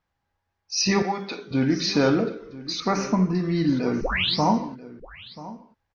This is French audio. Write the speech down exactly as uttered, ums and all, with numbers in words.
six route de Luxeuil, soixante-dix mille huit cents